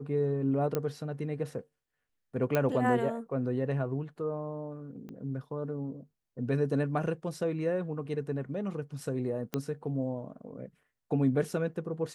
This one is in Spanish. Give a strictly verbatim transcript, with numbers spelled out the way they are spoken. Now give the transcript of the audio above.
que la otra persona tiene que hacer. Pero claro, cuando ya, Claro, cuando ya eres adulto, es mejor, uh, en vez de tener más responsabilidades, uno quiere tener menos responsabilidades. Entonces, como, eh, como inversamente proporcional.